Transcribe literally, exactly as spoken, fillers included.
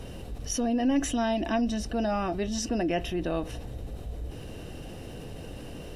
So in the next line, I'm just gonna, we're just gonna get rid of